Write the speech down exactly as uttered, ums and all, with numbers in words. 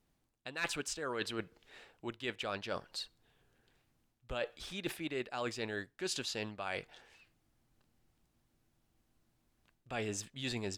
And that's what steroids would, would give Jon Jones. But he defeated Alexander Gustafsson by by his using his